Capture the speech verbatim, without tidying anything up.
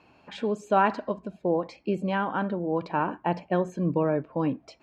The actual site of the fort is now underwater at Elsinboro Point.